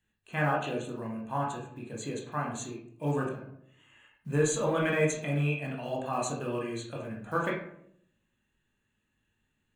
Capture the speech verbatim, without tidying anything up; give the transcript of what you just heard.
cannot judge the Roman pontiff because he has primacy over them. This eliminates any and all possibilities of an imperfect